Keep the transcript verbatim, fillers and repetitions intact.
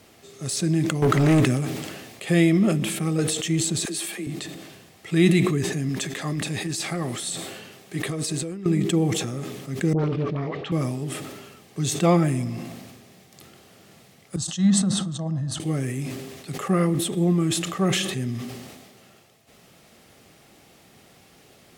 a synagogue leader, came and fell at Jesus' feet, pleading with him to come to his house because his only daughter, a girl of about twelve, was dying. As Jesus was on his way, the crowds almost crushed him.